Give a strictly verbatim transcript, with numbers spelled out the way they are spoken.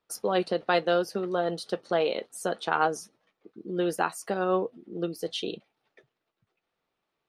exploited by those who learned to play it, such as Luzzasco Luzzaschi.